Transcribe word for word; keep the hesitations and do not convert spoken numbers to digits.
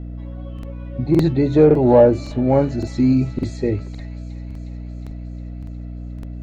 "This desert was once a sea," he said.